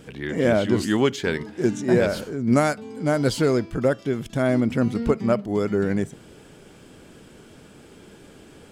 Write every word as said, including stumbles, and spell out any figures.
You're, yeah, just, you're woodshedding. It's yeah, That's... not not necessarily productive time in terms of putting up wood or anything.